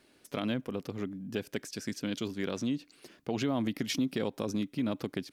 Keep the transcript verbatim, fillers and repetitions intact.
strane, podľa toho, že kde v texte si chcem niečo zvýrazniť. Používam výkričníky a otázniky na to, keď